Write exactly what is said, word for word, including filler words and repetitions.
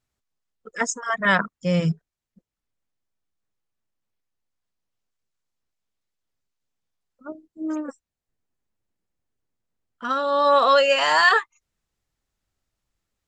Asmara, oke. Hmm. Oh, oh ya.